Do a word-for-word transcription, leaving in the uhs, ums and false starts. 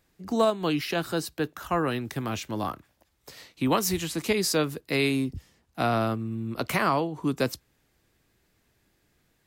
Gla moishechas bekaroin kamashmalan. He wants to teach us the case of a um, a cow who that's